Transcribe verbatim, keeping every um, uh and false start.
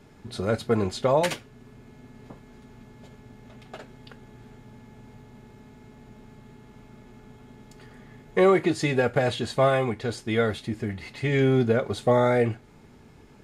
So that's been installed. And we can see that passed just fine. We tested the R S two thirty-two, that was fine.